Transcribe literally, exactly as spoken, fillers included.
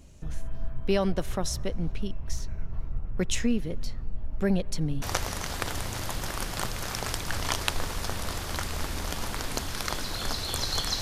Beyond the frostbitten peaks. Retrieve it. Bring it to me.